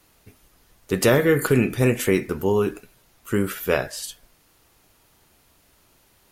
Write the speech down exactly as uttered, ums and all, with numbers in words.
The dagger couldn't penetrate the bullet-proof vest.